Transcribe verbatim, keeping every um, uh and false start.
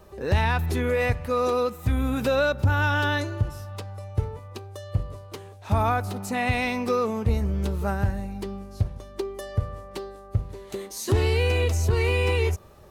Laughter echoed through the pines, hearts were tangled in the vines. Sweet, sweet.